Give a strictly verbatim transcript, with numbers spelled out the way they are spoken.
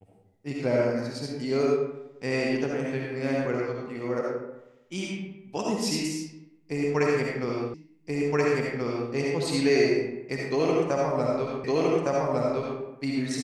Y claro, en ese sentido, eh, yo también estoy muy de acuerdo contigo, ¿verdad? Y vos decís, eh, por ejemplo, es posible en todo lo que estamos hablando, vivir